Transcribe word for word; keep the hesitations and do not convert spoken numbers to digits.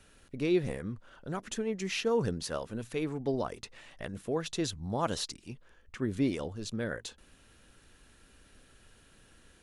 It gave him an opportunity to show himself in a favorable light and forced his modesty to reveal his merit.